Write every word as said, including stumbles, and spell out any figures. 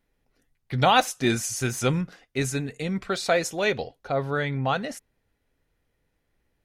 Gnosticism is an imprecise label covering monistic